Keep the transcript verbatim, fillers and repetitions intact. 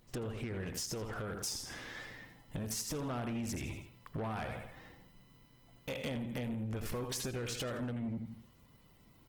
still here, and it still hurts. And it's still not easy. Why? And and the folks that are starting to